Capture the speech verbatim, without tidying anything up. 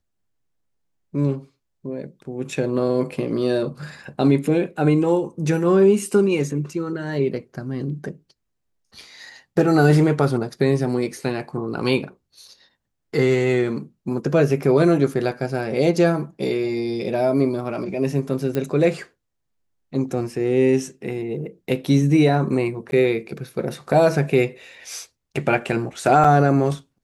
Mm, jue- pucha, no, qué miedo. A mí fue, a mí no, yo no he visto ni he sentido nada directamente, pero una vez sí me pasó una experiencia muy extraña con una amiga. Eh, ¿cómo te parece que bueno, yo fui a la casa de ella, eh, era mi mejor amiga en ese entonces del colegio. Entonces, eh, X día me dijo que, que pues fuera a su casa, que, que para que almorzáramos.